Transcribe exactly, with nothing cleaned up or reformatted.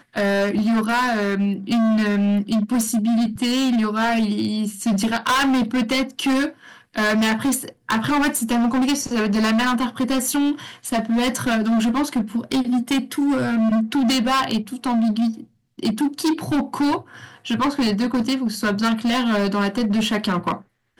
Euh, il y aura euh, une, une possibilité, il y aura, il, il se dira ah mais peut-être que, euh, mais après après en fait c'est tellement compliqué, ça va être de la malinterprétation, ça peut être euh, donc je pense que pour éviter tout euh, tout débat et toute ambiguïté et tout quiproquo, je pense que les deux côtés il faut que ce soit bien clair euh, dans la tête de chacun quoi.